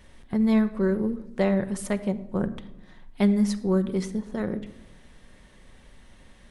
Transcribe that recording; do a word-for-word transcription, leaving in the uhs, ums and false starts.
And there grew there a second wood, and this wood is the third.